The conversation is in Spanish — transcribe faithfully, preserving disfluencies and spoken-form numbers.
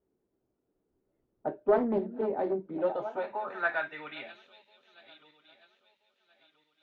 Actualmente hay un piloto sueco en la categoría.